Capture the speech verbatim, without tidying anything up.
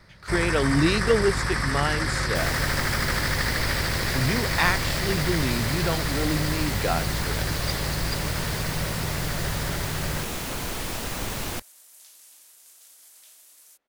create a legalistic mindset, you actually believe you don't really need God's grace.